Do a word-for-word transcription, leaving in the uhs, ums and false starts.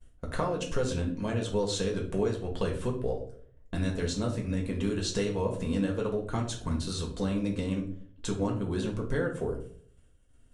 A college president might as well say that boys will play football, and that there's nothing they can do to stave off the inevitable consequences of playing the game to one who isn't prepared for it.